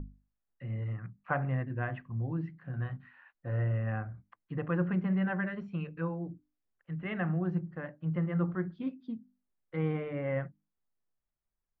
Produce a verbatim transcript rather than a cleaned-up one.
é, familiaridade com a música, né? É, e depois eu fui entender, na verdade, assim, eu entrei na música entendendo por que que é,